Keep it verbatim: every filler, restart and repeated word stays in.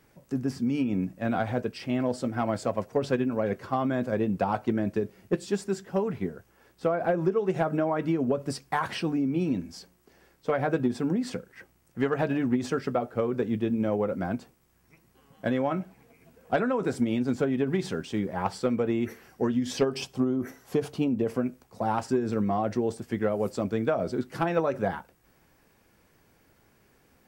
did this mean? And I had to channel somehow myself. Of course, I didn't write a comment. I didn't document it. It's just this code here. So I, I literally have no idea what this actually means. So I had to do some research. Have you ever had to do research about code that you didn't know what it meant? Anyone? I don't know what this means, and so you did research. So you asked somebody, or you searched through fifteen different classes or modules to figure out what something does. It was kind of like that.